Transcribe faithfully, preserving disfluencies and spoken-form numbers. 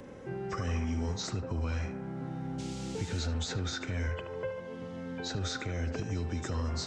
praying you won't slip away, because I'm so scared, so scared that you'll be gone